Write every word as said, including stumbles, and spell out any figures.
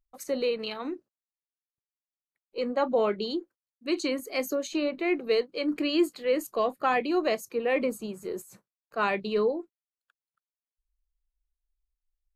selenium in the body, which is associated with increased risk of cardiovascular diseases. Cardiovascular